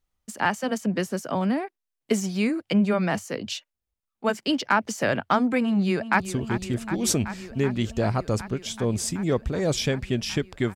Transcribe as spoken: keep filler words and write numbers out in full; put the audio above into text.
This asset as a business owner is you and your message. With each episode, I'm bringing you Zu Retief Goosen, nämlich der hat das Bridgestone Senior Players Championship gewonnen.